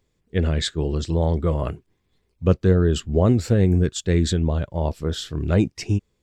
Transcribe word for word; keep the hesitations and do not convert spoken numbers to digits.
in high school is long gone. But there is one thing that stays in my office from nineteen